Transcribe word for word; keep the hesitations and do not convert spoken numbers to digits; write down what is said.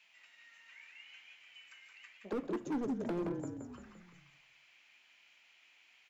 Доктор Чужестранец.